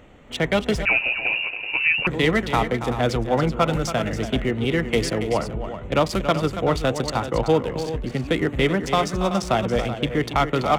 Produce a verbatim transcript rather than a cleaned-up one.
Check out this your favorite toppings and has a warming pot in the center to keep your meat or queso warm. It also comes with four sets of taco holders. You can fit your favorite sauces on the side of it and keep your tacos up